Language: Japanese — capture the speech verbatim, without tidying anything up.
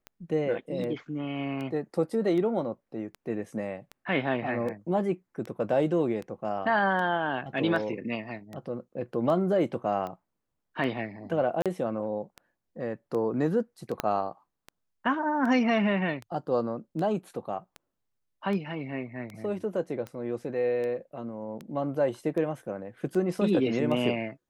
で、いいですね。で、途中で色物って言ってですね、はいはいはい、はい、あの、マジックとか大道芸とか、ああ、ありますよね。はいはい、あと、えっと、漫才とか、はいはいはい。だから、あれですよ、あの、えっと、ねずっちとか、ああ、はいはいはいはい。あと、あの、ナイツとか、はいはいはいはい、はい。そういう人たちがその寄席で、あの、漫才してくれますからね、普通にそういう人たち見れますよ。いいですね。